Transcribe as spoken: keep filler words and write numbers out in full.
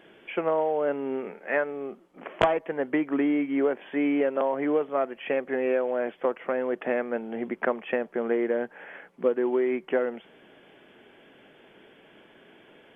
and and fight in a big league, U F C. You know, he was not a champion yet when I started training with him, and he became champion later. But the way he carried himself